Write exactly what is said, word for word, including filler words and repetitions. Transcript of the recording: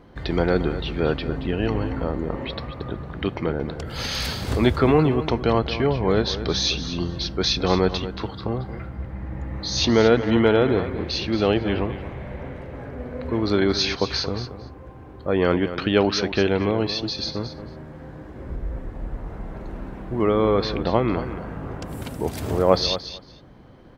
T'es malade, tu vas, tu vas te guérir, ouais. Ah merde, putain, d'autres malades. On est comment au niveau de température? Ouais, c'est pas si, c'est pas si dramatique pourtant. six malades, huit malades. Ici vous arrivez les gens. Pourquoi vous avez aussi froid que ça? Ah, il y a un lieu de prière où Sakai est la mort ici, c'est ça? Ouh là là, c'est le drame. Bon, on verra si.